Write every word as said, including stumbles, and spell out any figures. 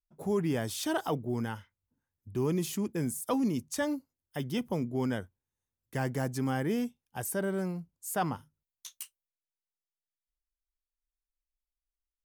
koriya shar a gona, da wani shuɗin tsauni can a gefen gonar, ga gajimare a sararin sama.